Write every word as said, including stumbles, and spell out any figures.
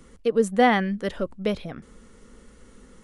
It was then that Hook bit him.